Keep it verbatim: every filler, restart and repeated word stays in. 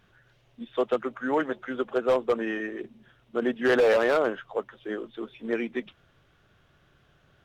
ils sautent un peu plus haut, ils mettent plus de présence dans les, dans les duels aériens, et je crois que c'est, c'est aussi mérité.